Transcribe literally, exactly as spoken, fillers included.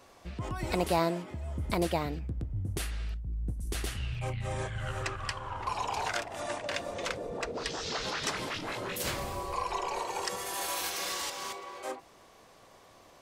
and again and again.